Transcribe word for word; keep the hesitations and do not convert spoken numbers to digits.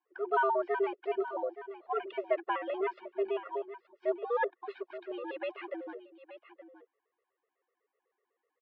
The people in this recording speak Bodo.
Grupa Modernate Grupa Modernate Podcast dan Parliament Sebelum Sebelum Usuk Ini Beta